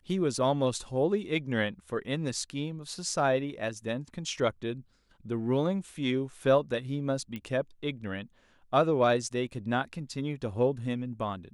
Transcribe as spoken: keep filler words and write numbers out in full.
He was almost wholly ignorant, for in the scheme of society as then constructed, the ruling few felt that he must be kept ignorant, otherwise they could not continue to hold him in bondage.